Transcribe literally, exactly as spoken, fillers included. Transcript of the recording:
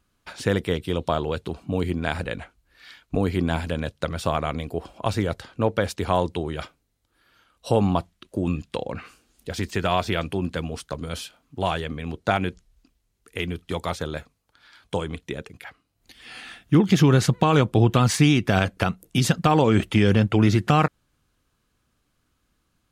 selkeä kilpailuetu muihin nähden, muihin nähden, että me saadaan niin kuin asiat nopeasti haltuun ja hommat kuntoon. Ja sitten sitä asiantuntemusta myös laajemmin, mutta tämä nyt ei nyt jokaiselle toimi tietenkään. Julkisuudessa paljon puhutaan siitä, että taloyhtiöiden tulisi tar-